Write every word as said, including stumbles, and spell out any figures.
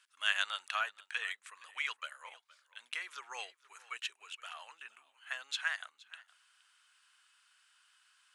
The man untied the pig from the wheelbarrow and gave the rope with which it was bound into Hen's hand.